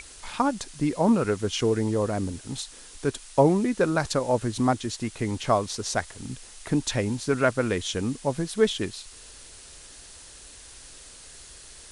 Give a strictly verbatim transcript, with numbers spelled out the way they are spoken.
had the honour of assuring your eminence that only the letter of His Majesty King Charles the Second contains the revelation of his wishes.